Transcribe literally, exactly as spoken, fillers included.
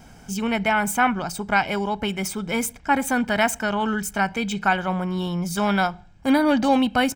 viziune de ansamblu asupra Europei de Sud-Est, care să întărească rolul strategic al României în zonă. În anul două mii paisprezece,